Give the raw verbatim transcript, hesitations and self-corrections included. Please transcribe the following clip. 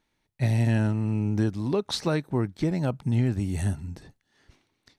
And it looks like we're getting up near the end.